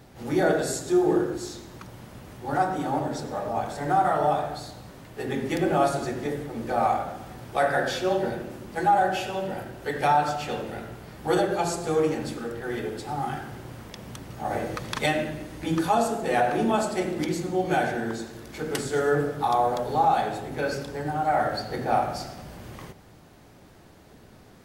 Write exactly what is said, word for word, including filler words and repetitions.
We are the stewards. We're not the owners of our lives. They're not our lives. They've been given to us as a gift from God. Like our children. They're not our children. They're God's children. We're their custodians for a period of time. All right? And because of that, we must take reasonable measures to preserve our lives, because they're not ours, they're God's.